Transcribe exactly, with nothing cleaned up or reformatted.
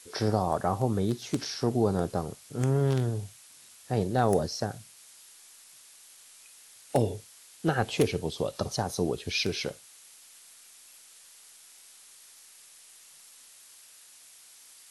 知道，然后没去吃过呢。等，嗯，哎，那我下，哦，那确实不错。等下次我去试试。